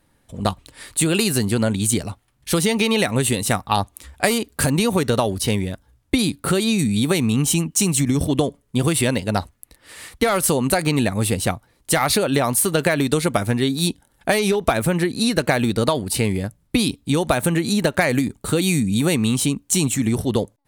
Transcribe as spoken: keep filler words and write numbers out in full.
同的。举个例子你就能理解了。首先给你两个选项啊 ，A 肯定会得到五千元 ，B 可以与一位明星近距离互动，你会选哪个呢？第二次我们再给你两个选项，假设两次的概率都是百分之一 ，A 有百分之一的概率得到五千元 ，B 有百分之一的概率可以与一位明星近距离互动，